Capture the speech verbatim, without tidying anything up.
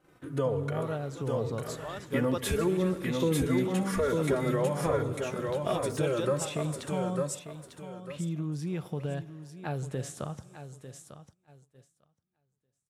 dagar, dagar. Genom tron, genom tron skökan راه att dödas, شیطان پیروزی خود از دست داد.